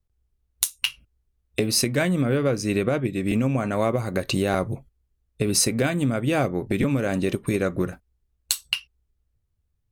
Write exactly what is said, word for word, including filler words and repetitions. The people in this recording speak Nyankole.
Ebisigaanyima by'abazaire babiri biine omwana waabo hagati yaabo. Ebisigaanyima byabo biri omu rangi erikwiragura.